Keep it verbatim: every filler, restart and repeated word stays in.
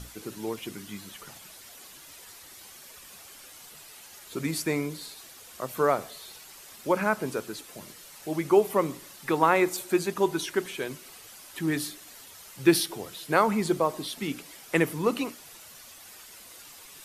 but to the Lordship of Jesus Christ. So these things are for us. What happens at this point? Well, we go from Goliath's physical description to his discourse. Now he's about to speak. And if looking